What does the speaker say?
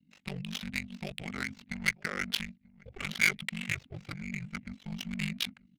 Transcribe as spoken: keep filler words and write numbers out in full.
Todos direitos autorais de verdade, projeto que responsabiliza pessoas jurídicas.